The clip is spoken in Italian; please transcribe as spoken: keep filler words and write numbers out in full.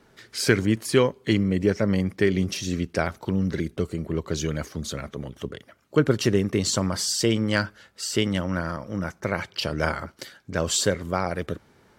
servizio e immediatamente l'incisività con un dritto che in quell'occasione ha funzionato molto bene. Quel precedente insomma segna, segna una, una traccia da, da osservare per